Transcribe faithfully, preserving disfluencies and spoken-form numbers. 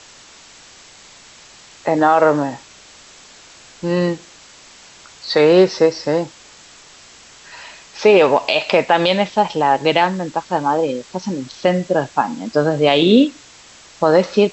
Enorme. Mm, sí, sí, sí. Sí, o- es que también esa es la gran ventaja de Madrid. Estás en el centro de España. Entonces de ahí podés ir